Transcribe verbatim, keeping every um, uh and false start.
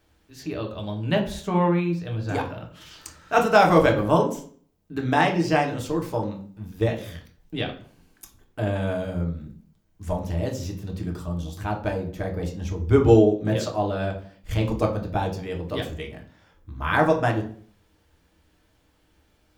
zie je ook allemaal nep-stories en we zagen... Ja. Laten we het daarover hebben, want de meiden zijn een soort van weg. Ja. Uh, want hè, ze zitten natuurlijk gewoon, zoals het gaat bij Drag Race, in een soort bubbel met ja. z'n allen. Geen contact met de buitenwereld, dat ja. soort dingen. Maar wat mij de